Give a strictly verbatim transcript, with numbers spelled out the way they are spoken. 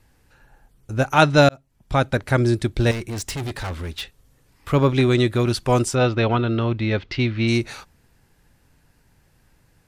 The other part that comes into play is T V coverage. Probably when you go to sponsors, they want to know, do you have T V?